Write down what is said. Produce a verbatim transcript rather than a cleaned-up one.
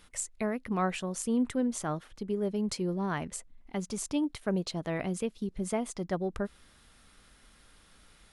Eric Marshall seemed to himself to be living two lives, as distinct from each other as if he possessed a double personality.